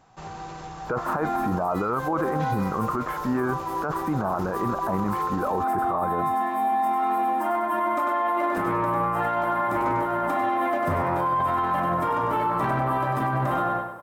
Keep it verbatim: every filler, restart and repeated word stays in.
Das Halbfinale wurde in Hin- und Rückspiel, das Finale in einem Spiel ausgetragen.